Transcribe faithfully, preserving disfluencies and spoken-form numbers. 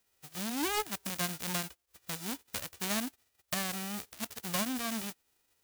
wie, hat mir dann jemand versucht zu erklären, ähm, hat London die